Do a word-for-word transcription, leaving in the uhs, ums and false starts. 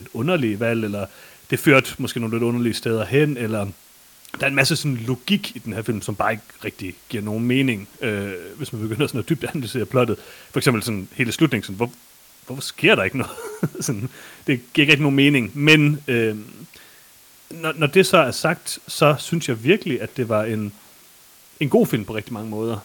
underlige valg, eller det førte måske nogle lidt underlige steder hen, eller der er en masse sådan logik i den her film, som bare ikke rigtig giver nogen mening, øh, hvis man begynder sådan at dybt analysere plottet. For eksempel sådan hele slutningen, sådan, hvor, hvorfor sker der ikke noget? sådan, det giver ikke rigtig nogen mening, men øh, når, når det så er sagt, så synes jeg virkelig, at det var en, en god film på rigtig mange måder.